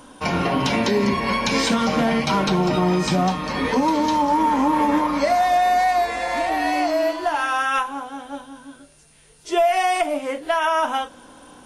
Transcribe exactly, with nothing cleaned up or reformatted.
Chantal amorosa, ooh yeah, jealous, jealous.